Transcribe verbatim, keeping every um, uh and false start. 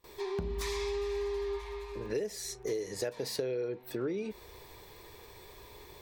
This is episode three.